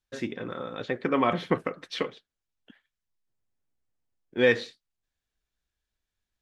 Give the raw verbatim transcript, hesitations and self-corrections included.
ماشي، انا عشان كده ما اعرفش ما فردتش ولا. ماشي.